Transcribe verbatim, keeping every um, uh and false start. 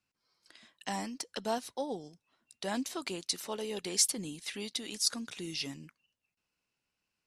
And, above all, don't forget to follow your destiny through to its conclusion.